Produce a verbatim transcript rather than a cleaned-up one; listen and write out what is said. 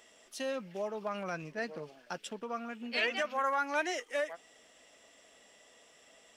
হচ্ছে বড় বাংলানি, তাই তো? আর ছোট বাংলানি? এই যে বড় বাংলানি, এই